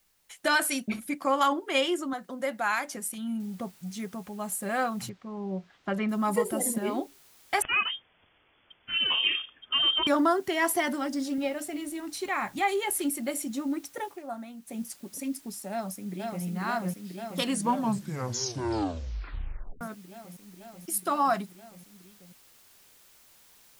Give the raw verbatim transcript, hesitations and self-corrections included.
Então, assim, ficou lá um mês uma- um debate, assim, po- de população, tipo, fazendo uma Isso é sério mesmo? votação. Iam manter a cédula de dinheiro ou se eles iam tirar. E aí, assim, se decidiu muito tranquilamente, sem, discu- sem discussão, sem briga, nem nada, que eles vão manter a cédula histórico.